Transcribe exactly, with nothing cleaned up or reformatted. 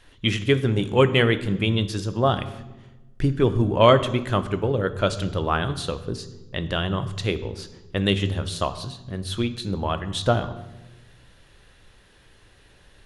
You should give them the ordinary conveniences of life. People who are to be comfortable are accustomed to lie on sofas and dine off tables, and they should have sauces and sweets in the modern style.